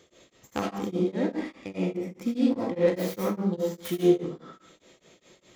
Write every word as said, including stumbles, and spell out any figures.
Stop here, and the theme of the restaurant was cheerful.